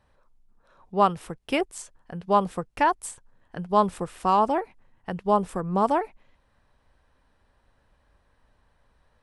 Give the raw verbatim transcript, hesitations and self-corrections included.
One for kids, and one for cat, and one for father, and one for mother,